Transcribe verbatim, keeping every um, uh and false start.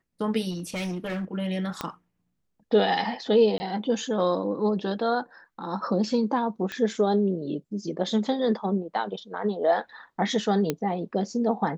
总比以前一个人孤零零的好。对，所以就是我觉得啊、核心倒不是说你自己的身份认同，你到底是哪里人，而是说你在一个新的环